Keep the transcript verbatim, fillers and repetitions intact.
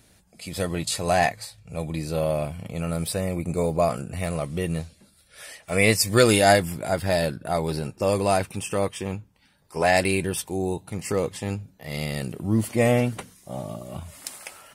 keeps everybody chillax. Nobody's, uh, you know what I'm saying? We can go about and handle our business. I mean, it's really, I've, I've had, I was in Thug Life Construction, Gladiator School Construction, and Roof Gang. Uh,